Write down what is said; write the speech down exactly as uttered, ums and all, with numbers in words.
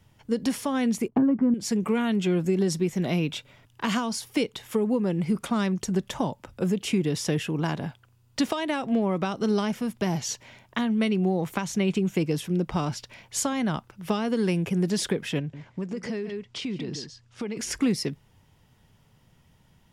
that defines the elegance and grandeur of the Elizabethan age, a house fit for a woman who climbed to the top of the Tudor social ladder. To find out more about the life of Bess and many more fascinating figures from the past, sign up via the link in the description with the code TUDORS for an exclusive